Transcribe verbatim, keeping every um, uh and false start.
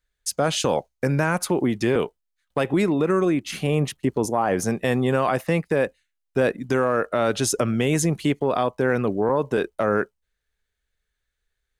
special. And that's what we do. Like, we literally change people's lives. And, and you know, I think that that there are uh, just amazing people out there in the world that are